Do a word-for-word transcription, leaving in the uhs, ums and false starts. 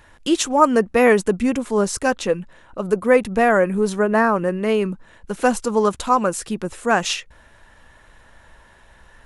each one that bears the beautiful escutcheon of the great baron whose renown and name the festival of Thomas keepeth fresh.